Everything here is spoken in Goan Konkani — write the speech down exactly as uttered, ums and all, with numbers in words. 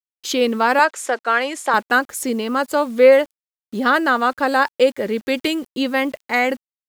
शेनवाराक सकाळीं सातांक सिनेमाचो वेळ ह्या नांवाखाला एक रिपीटिंग इवँट ऍड